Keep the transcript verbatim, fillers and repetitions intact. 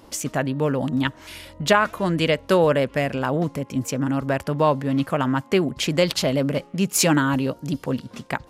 Università di Bologna, già condirettore per la U T E T insieme a Norberto Bobbio e Nicola Matteucci del celebre Dizionario di Politica.